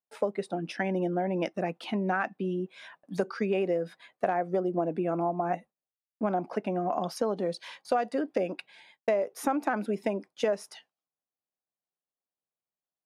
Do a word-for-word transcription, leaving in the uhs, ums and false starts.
focused on training and learning it that I cannot be the creative that I really want to be on all my, when I'm clicking on all cylinders. So I do think that sometimes we think just